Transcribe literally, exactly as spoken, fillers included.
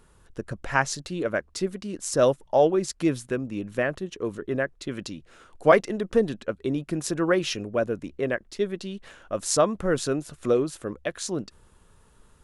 The capacity of activity itself always gives them the advantage over inactivity, quite independent of any consideration whether the inactivity of some persons flows from excellent